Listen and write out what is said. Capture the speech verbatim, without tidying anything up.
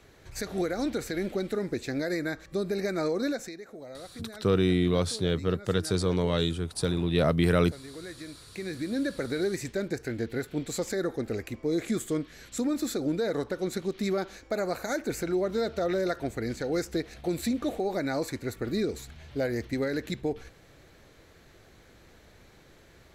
Se jugará un tercer encuentro en Pechanga Arena, donde el ganador de la serie jugará la final. Ktorí vlastne pre, pred sezónou aj, že chceli ľudia, aby hrali. Quienes vienen de perder de visitantes treinta y tres puntos a cero contra el equipo de Houston, suman su segunda derrota consecutiva para bajar al tercer lugar de la tabla de la Conferencia Oeste con cinco juegos ganados y tres perdidos. La directiva del equipo